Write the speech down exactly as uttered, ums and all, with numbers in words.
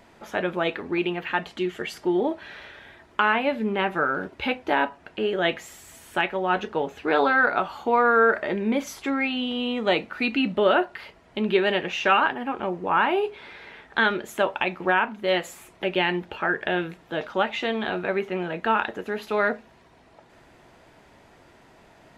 outside of like reading I've had to do for school, I have never picked up a like psychological thriller, a horror, a mystery, like creepy book and given it a shot, and I don't know why. Um, so I grabbed this, again, part of the collection of everything that I got at the thrift store.